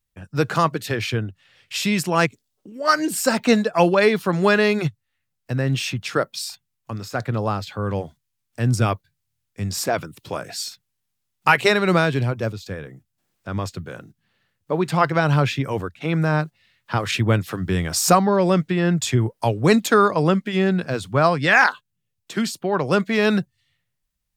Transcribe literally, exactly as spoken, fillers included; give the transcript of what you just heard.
the competition. She's like one second away from winning, and then she trips on the second to last hurdle, ends up in seventh place. I can't even imagine how devastating that must have been. But we talk about how she overcame that, how she went from being a summer Olympian to a winter Olympian as well. Yeah, two-sport Olympian.